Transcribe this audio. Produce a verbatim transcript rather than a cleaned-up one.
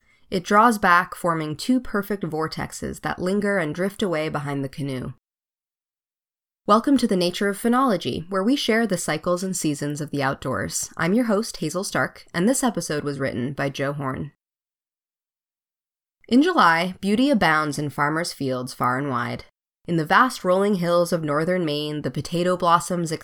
It draws back, forming two perfect vortexes that linger and drift away behind the canoe. Welcome to the Nature of Phenology, where we share the cycles and seasons of the outdoors. I'm your host, Hazel Stark, and this episode was written by Joe Horn. In July, beauty abounds in farmers' fields far and wide. In the vast rolling hills of northern Maine, the potato blossoms